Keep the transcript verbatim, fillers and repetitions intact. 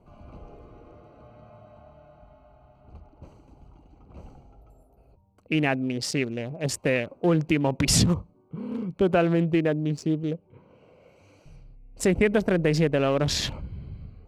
Inadmisible este último piso. Totalmente inadmisible. seiscientos treinta y siete logros.